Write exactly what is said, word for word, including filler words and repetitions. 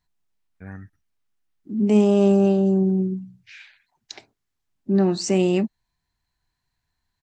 Gran- De, no sé,